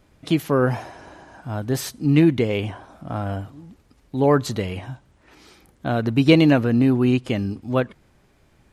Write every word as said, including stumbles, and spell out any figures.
Thank you for uh, this new day, uh, Lord's Day, uh, the beginning of a new week, and what